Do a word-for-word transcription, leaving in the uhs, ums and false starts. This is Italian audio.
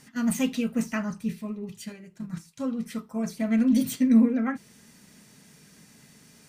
Ah, ma sai che io quest'anno tifo Lucio? E ho detto, ma sto Lucio Corsi a me non dice nulla. Ma...